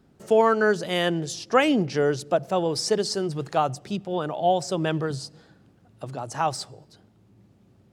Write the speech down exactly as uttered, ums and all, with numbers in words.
foreigners and strangers, but fellow citizens with God's people and also members of God's household.